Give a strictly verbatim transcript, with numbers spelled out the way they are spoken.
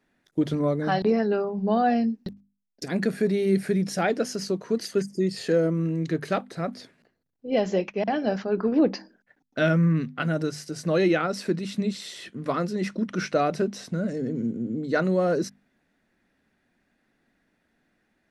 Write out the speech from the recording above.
Guten Morgen. Hallihallo, moin. Danke für die, für die Zeit, dass es so kurzfristig ähm, geklappt hat. Ja, sehr gerne, voll gut. Ähm, Anna, das, das neue Jahr ist für dich nicht wahnsinnig gut gestartet, ne? Im, im Januar ist